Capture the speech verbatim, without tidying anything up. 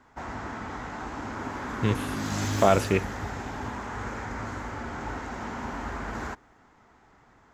Mm, parce.